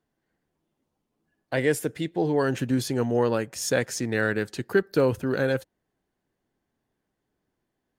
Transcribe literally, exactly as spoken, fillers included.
I guess the people who are introducing a more like sexy narrative to crypto through N F T